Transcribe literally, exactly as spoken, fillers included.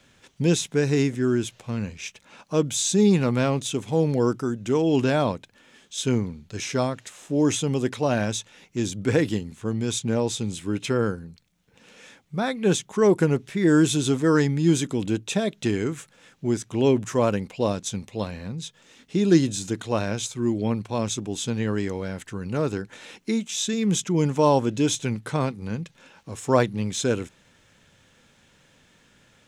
Misbehavior is punished. Obscene amounts of homework are doled out. Soon, the shocked foursome of the class is begging for Miss Nelson's return. Magnus Crochan appears as a very musical detective with globe-trotting plots and plans. He leads the class through one possible scenario after another. Each seems to involve a distant continent, a frightening set of